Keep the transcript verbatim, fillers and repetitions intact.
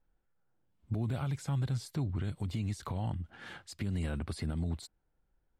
Både Alexander den store och Djingis khan spionerade på sina motståndare